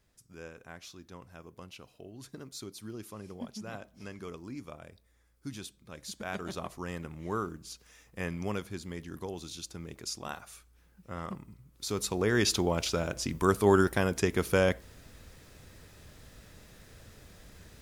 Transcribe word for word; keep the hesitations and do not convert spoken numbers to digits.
that actually don't have a bunch of holes in them. So it's really funny to watch that. And then go to Levi, who just like spatters off random words. And one of his major goals is just to make us laugh. Um, so it's hilarious to watch that, see birth order kind of take effect.